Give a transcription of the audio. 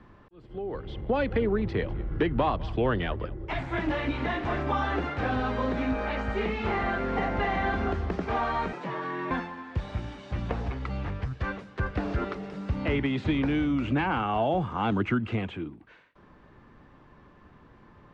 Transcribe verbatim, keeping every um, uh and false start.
Floors. Why pay retail? Big Bob's Flooring Outlet. Extra ninety-nine point one W X T M F M. A B C News Now, I'm Richard Cantu.